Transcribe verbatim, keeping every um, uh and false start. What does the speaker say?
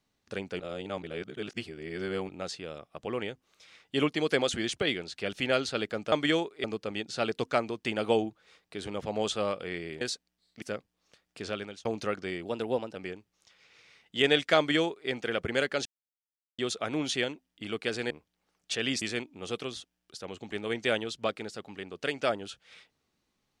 treinta y Naomi, les dije, de Edeveon hacia a Polonia. Y el último tema, Swedish Pagans, que al final sale cantando, cuando también sale tocando Tina Go, que es una famosa eh, que sale en el soundtrack de Wonder Woman también. Y en el cambio, entre la primera canción, ellos anuncian y lo que hacen en Chelis, dicen, nosotros estamos cumpliendo veinte años, Wacken está cumpliendo treinta años,